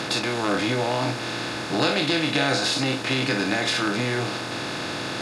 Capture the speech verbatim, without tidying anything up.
to do a review on. Let me give you guys a sneak peek of the next review.